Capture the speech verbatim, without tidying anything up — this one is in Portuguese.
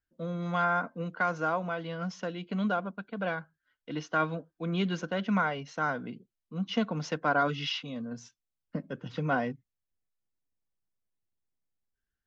uma, um casal, uma aliança ali que não dava para quebrar. Eles estavam unidos até demais, sabe? Não tinha como separar os destinos. Até demais.